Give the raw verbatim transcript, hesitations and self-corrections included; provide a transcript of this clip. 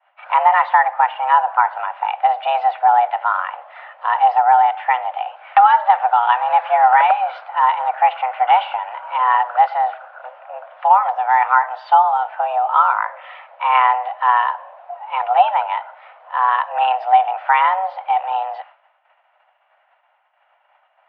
And then I started questioning other parts of my faith. Is Jesus really divine? Uh, is there really a Trinity? It was difficult. I mean, if you're raised uh, in a Christian tradition, uh, this is forms the very heart and soul of who you are. And, uh, and leaving it uh, means leaving friends. It means